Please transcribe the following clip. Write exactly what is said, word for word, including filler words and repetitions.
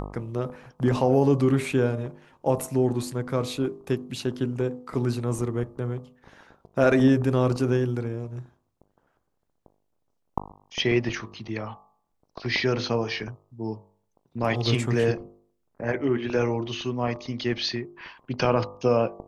hakkında bir havalı duruş yani. Atlı ordusuna karşı tek bir şekilde kılıcın hazır beklemek. Her yiğidin harcı değildir yani. Şey de çok iyiydi ya. Kış Yarı Savaşı bu. O Night da çok iyi. King'le yani Ölüler Ordusu, Night King hepsi. Bir tarafta